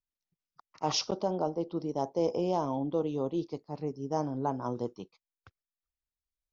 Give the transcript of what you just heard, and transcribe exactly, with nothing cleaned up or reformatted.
Askotan galdetu didate ea ondoriorik ekarri didan lan aldetik.